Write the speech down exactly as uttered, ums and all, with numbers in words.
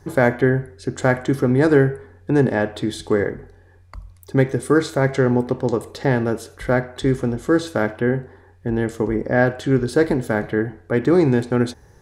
factor, subtract two from the other, and then add two squared. To make the first factor a multiple of ten, let's subtract two from the first factor, and therefore we add two to the second factor. By doing this, notice